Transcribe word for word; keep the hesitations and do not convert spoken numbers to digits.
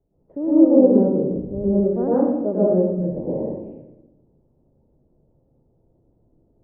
Treating language means French government Spanish.